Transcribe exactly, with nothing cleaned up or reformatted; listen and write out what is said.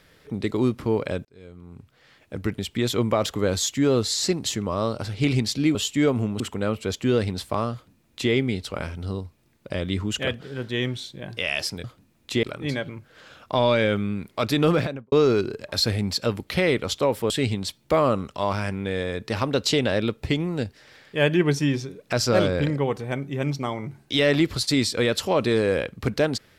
Det går ud på, at, øhm, at Britney Spears åbenbart skulle være styret sindssygt meget. Altså hele hendes liv og styre, om hun skulle nærmest være styret af hendes far. Jamie, tror jeg, han hed. Jeg lige husker. Ja, eller James, ja. Ja, sådan et. James. En af dem. Og, øhm, og det er noget med, at han er både altså, hendes advokat og står for at se hendes børn, og han, øh, det er ham, der tjener alle pengene. Ja, lige præcis. Altså, alle penge går til han, i hans navn. Ja, lige præcis. Og jeg tror, det på dansk